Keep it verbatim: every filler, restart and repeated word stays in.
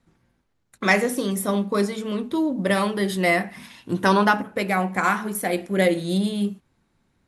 Mas assim, são coisas muito brandas, né? Então não dá pra pegar um carro e sair por aí.